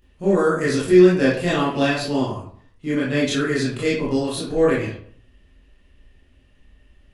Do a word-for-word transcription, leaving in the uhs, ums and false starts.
Horror is a feeling that cannot last long. Human nature isn't capable of supporting it.